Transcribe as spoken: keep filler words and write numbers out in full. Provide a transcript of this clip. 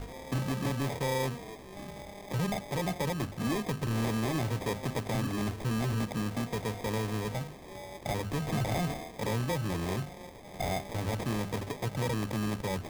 Ale to znamená rozhodneme a začneme prostě otvorený komunikáciu.